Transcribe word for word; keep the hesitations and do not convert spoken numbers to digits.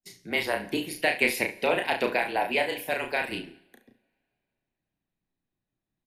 més antics d'aquest sector a tocar la via del ferrocarril.